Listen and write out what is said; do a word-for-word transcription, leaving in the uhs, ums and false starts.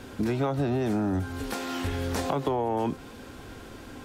できませんね。うん、あと